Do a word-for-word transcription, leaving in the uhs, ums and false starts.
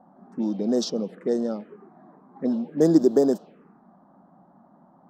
to the nation of Kenya, and mainly the benefit